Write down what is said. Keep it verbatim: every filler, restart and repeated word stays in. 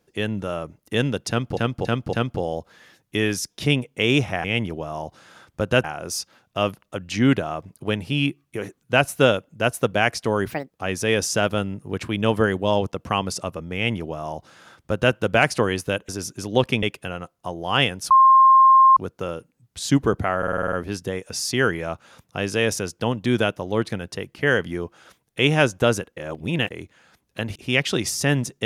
in the in the temple temple temple temple is King Ahaz, Emmanuel, but that's of of Judah when he that's the that's the backstory for Isaiah seven, which we know very well with the promise of Emmanuel. But that the backstory is that is is looking at an alliance with the superpower of his day, Assyria. Isaiah says, "Don't do that. The Lord's going to take care of you." Ahaz does it, and he actually sends